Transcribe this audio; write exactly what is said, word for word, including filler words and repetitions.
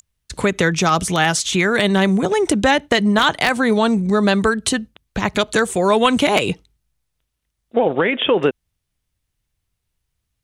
quit their jobs last year, and I'm willing to bet that not everyone remembered to pack up their four oh one k. Well, Rachel, the